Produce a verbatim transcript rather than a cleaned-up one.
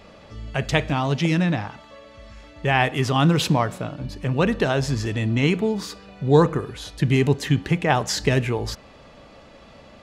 a technology in an app that is on their smartphones. And what it does is it enables workers to be able to pick out schedules.